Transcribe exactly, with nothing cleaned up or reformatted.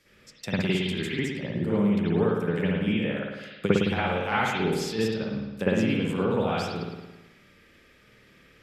temptation to retreat again. Going into work, they're going to be there. But you have an actual system that is even verbalized